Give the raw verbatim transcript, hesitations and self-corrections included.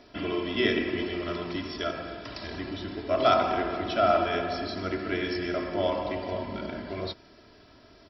Di ieri, quindi una notizia eh, di cui si può parlare, ufficiale, si sono ripresi i rapporti con, eh, con lo